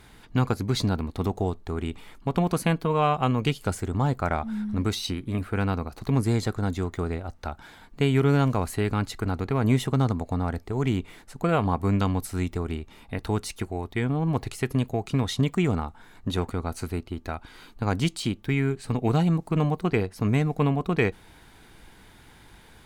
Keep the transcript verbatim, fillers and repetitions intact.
なおかつ物資なども滞っており、もともと戦闘があの激化する前から、うん、あの物資インフラなどがとても脆弱な状況であった。でヨルダン川西岸地区などでは入植なども行われており、そこではまあ分断も続いており、統治機構というのも適切にこう機能しにくいような状況が続いていた。だから自治というそのお題目の下で、その名目の下で